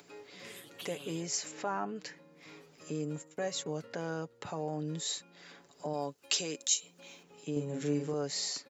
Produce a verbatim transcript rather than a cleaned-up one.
that is farmed in freshwater ponds or caged in rivers.